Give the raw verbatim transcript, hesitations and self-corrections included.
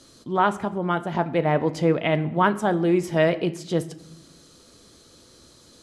Last couple of months I haven't been able to, and once I lose her, it's just